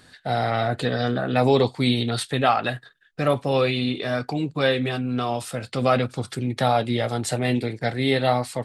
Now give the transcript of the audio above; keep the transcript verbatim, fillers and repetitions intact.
eh, che l- lavoro qui in ospedale, però poi eh, comunque mi hanno offerto varie opportunità di avanzamento in carriera,